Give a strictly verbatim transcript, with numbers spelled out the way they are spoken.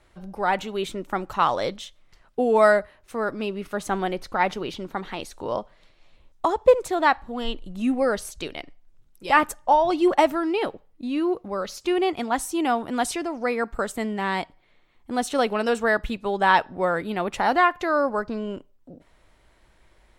graduation from college, or for maybe for someone it's graduation from high school. Up until that point, you were a student. Yeah. That's all you ever knew. You were a student, unless, you know, unless you're the rare person that, unless you're like one of those rare people that were, you know, a child actor or working